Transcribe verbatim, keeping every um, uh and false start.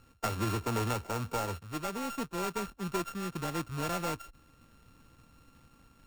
Až by řekl možná kompar. Vybavuje si poetech útočník David Moravec.